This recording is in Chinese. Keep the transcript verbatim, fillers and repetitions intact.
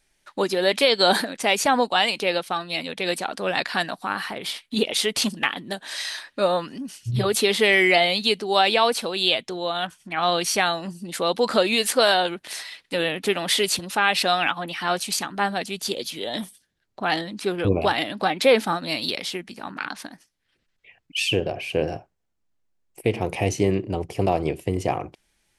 我觉得这个在项目管理这个方面，就这个角度来看的话，还是也是挺难的。嗯，尤其是人一多，要求也多，然后像你说不可预测的这种事情发生，然后你还要去想办法去解决，管就是对，管管这方面也是比较麻烦。是的，是的，非常开心能听到你分享